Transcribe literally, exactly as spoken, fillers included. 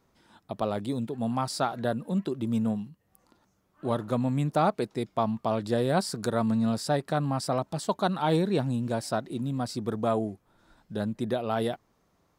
apalagi untuk memasak dan untuk diminum. Warga meminta P T Pampal Jaya segera menyelesaikan masalah pasokan air yang hingga saat ini masih berbau dan tidak layak.